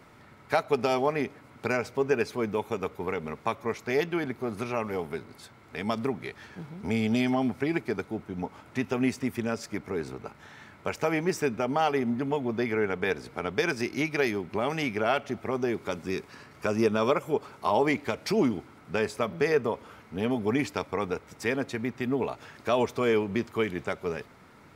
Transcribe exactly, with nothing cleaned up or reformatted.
Kako da oni preraspodele svoj dohodak u vremenu? Pa kroz štednju ili kroz državne obveznice. Nema druge. Mi nemamo prilike da kupimo čitav niz tih finansijskih proizvoda. Pa šta vi mislite da mali mogu da igraju na berzi? Pa na berzi igraju glavni igrači, prodaju kad je na vrhu, a ovi kad čuju da je stampedo, ne mogu ništa prodati. Cena će biti nula, kao što je u Bitcoinu i tako dalje.